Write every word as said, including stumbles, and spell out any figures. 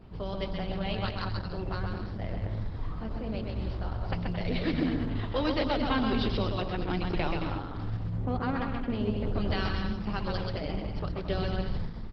for this anyway, like as a full band, so I'd say maybe you start second day. What was it about the band which you thought, like, I need to get on that? Well, Aaron asked me to come down to have a listen to what they've done,